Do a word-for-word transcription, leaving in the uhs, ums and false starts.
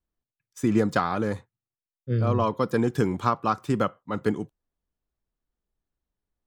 สี่เหลี่ยมจ๋าเลยแล้วเราก็จะนึกถึงภาพลักษณ์ที่แบบมันเป็นอุป